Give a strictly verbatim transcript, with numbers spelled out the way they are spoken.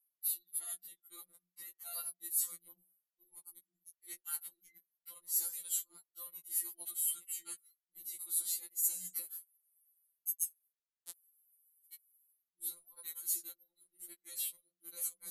Des soignants, des individus dans les services de soins, dans les différentes structures médico-sociales et sanitaires. Nous avons parlé précédemment de l'évaluation de la formation.